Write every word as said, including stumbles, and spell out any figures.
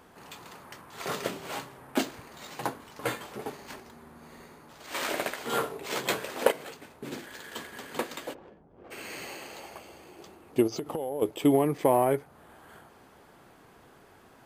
Give us a call at two one five,